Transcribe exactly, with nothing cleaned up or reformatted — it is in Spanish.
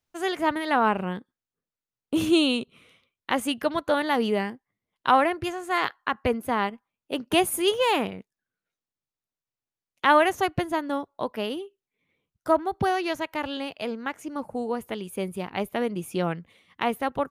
Es el examen de la barra. Y así como todo en la vida, ahora empiezas a a pensar en qué sigue. Ahora estoy pensando, okey, ¿cómo puedo yo sacarle el máximo jugo a esta licencia, a esta bendición, a esta opor